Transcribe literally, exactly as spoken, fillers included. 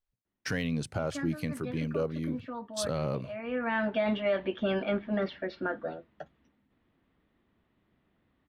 training this past weekend for B M W. Uh, the area around Gandria became infamous for smuggling.